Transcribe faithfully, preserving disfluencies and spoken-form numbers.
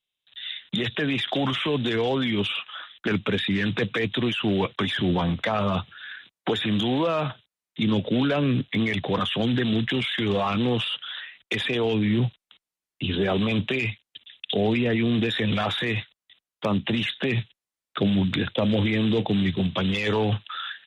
Y este discurso de odios del presidente Petro y su, y su bancada, pues sin duda inoculan en el corazón de muchos ciudadanos ese odio, y realmente hoy hay un desenlace tan triste como el que estamos viendo con mi compañero